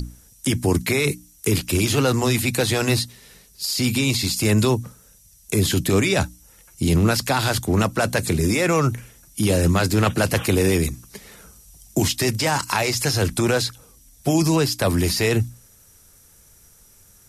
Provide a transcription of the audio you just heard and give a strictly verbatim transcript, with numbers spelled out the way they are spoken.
¿Y por qué el que hizo las modificaciones sigue insistiendo en su teoría y en unas cajas con una plata que le dieron y además de una plata que le deben? Usted ya a estas alturas pudo establecer